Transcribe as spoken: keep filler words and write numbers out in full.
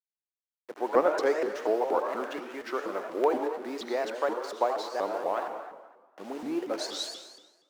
If we're going to take control of our energy future and avoid these gas price spikes down the line, then we need a system